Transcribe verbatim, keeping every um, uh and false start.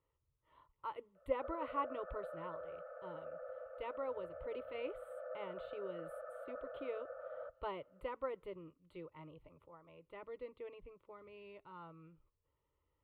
Uh, Deborah had no personality. Um, Deborah was a pretty face, and she was super cute, but Deborah didn't do anything for me. Deborah didn't do anything for me. Um,